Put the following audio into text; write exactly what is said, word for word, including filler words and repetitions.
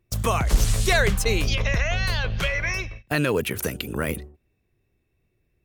Sparks, guaranteed. Yeah, baby! I know what you're thinking, right?